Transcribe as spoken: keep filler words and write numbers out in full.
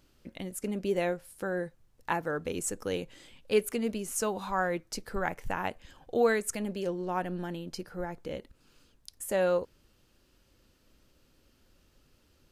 and it's going to be there forever, basically. It's going to be so hard to correct that, or it's going to be a lot of money to correct it. So